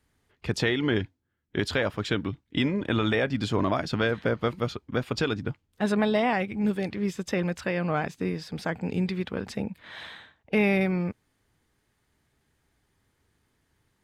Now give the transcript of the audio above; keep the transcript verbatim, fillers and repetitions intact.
kan tale med øh, træer for eksempel inden, eller lærer de det så undervejs? Og hvad, hvad, hvad, hvad, hvad fortæller de der? Altså man lærer ikke nødvendigvis at tale med træer undervejs. Det er som sagt en individuel ting. Øhm